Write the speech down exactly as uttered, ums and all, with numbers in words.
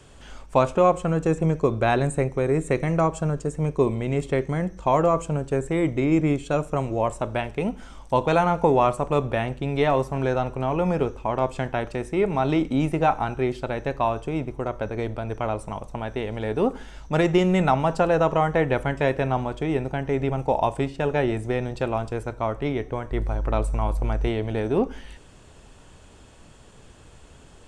First option వచ్చేసి మీకు balance enquiry, second option వచ్చేసి మీకు మినీ స్టేట్మెంట్, థర్డ్ ఆప్షన్ వచ్చేసి D register from WhatsApp banking. ఒకవేళ నాకు వాట్సాప్లో బ్యాంకింగే అవసరం లేదనుకునే వాళ్ళు మీరు థర్డ్ ఆప్షన్ టైప్ చేసి మళ్ళీ ఈజీగా అన్రిజిస్టర్ అయితే కావచ్చు. ఇది కూడా పెద్దగా ఇబ్బంది పడాల్సిన అవసరం అయితే ఏమీ లేదు. మరి దీన్ని నమ్మచ్చా లేదా బ్రో అంటే డెఫినెట్లీ అయితే నమ్మొచ్చు, ఎందుకంటే ఇది మనకు అఫీషియల్గా ఎస్బీఐ నుంచే లాంచ్ చేశారు కాబట్టి ఎటువంటి భయపడాల్సిన అవసరం అయితే ఏమీ లేదు.